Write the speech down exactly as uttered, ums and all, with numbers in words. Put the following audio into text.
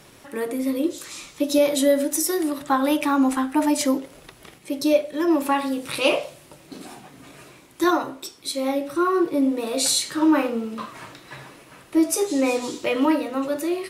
Là, désolée. Fait que je vais tout de suite vous reparler quand mon fer plat va être chaud. Fait que là, mon fer il est prêt. Donc, je vais aller prendre une mèche quand même petite, mais ben, moyenne, on va dire.